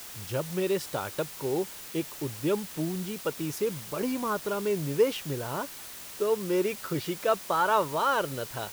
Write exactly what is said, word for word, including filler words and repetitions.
जब मेरे स्टार्टअप को एक उद्यम पूंजीपति से बड़ी मात्रा में निवेश मिला तो मेरी खुशी का पारावार न था।